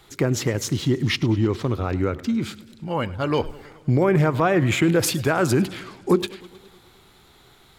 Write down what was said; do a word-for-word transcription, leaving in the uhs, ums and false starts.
Ganz herzlich hier im Studio von Radioaktiv. Moin, hallo. Moin, Herr Weil, wie schön, dass Sie da sind. Und